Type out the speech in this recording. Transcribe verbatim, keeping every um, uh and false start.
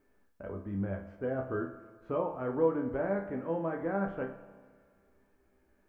That would be Matt Stafford. So I wrote him back, and oh my gosh, I